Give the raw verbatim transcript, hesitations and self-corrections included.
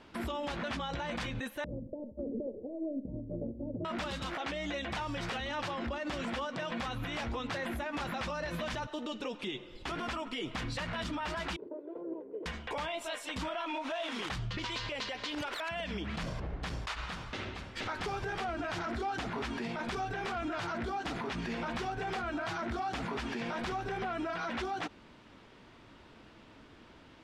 Som até uma like disseram bem na família, então me estranhavam bem nos bodes. Eu fazia acontecer, mas agora é só já tudo truque. Tudo truque, já estás malike. Com essa segura-me o game. Beat quente aqui no A K M. Acorda, mana, acorda. Acorda, mana, acorda. Acorda, mana, acorda. Acorda, mana, acorda.